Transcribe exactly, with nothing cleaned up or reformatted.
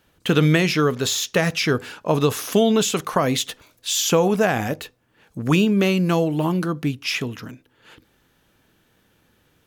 to the measure of the stature of the fullness of Christ, so that we may no longer be children,